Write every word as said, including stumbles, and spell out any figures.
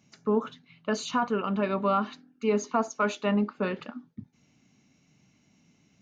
Bucht das Shuttle untergebracht, die es fast vollständig füllte.